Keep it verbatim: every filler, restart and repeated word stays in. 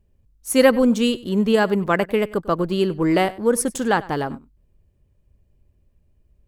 சிரபுஞ்சி இந்தியாவின் வடகிழக்குப் பகுதியில் உள்ள ஒரு சுற்றுலாத் தலம்.